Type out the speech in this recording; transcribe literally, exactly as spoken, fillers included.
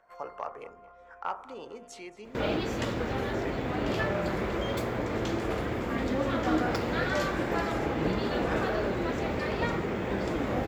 ফল পাবেন। আপনি যেদিন